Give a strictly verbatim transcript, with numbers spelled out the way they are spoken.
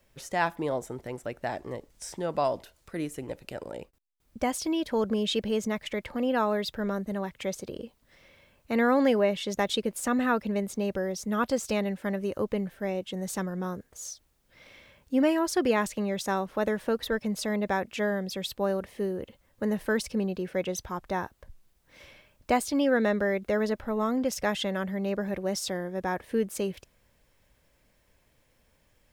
staff meals and things like that, and it snowballed pretty significantly. Destiny told me she pays an extra twenty dollars per month in electricity, and her only wish is that she could somehow convince neighbors not to stand in front of the open fridge in the summer months. You may also be asking yourself whether folks were concerned about germs or spoiled food when the first community fridges popped up. Destiny remembered there was a prolonged discussion on her neighborhood listserv about food safety.